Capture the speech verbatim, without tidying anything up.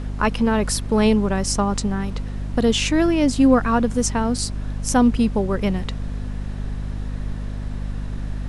I cannot explain what I saw tonight, but as surely as you were out of this house, some people were in it.